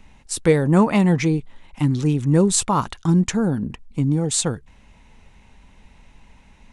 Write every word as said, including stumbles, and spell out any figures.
Spare no energy and leave no spot unturned in your search.